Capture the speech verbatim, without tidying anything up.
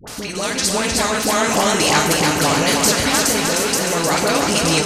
The largest wind tower farm on the African continent, surpassing those in Morocco, Ethiopia.